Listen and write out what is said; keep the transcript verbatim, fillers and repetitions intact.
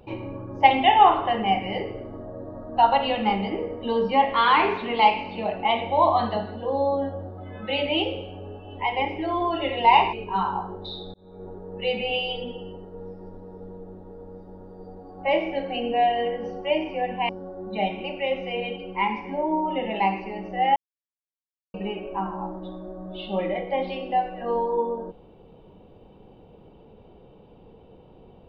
Center of the navel. Cover your navel. Close your eyes. Relax your elbow on the floor. Breathe in and then slowly relax it out. Breathe in. Press the fingers. Press your hand. Gently press it and slowly relax yourself. Breathe out. Shoulder touching the floor.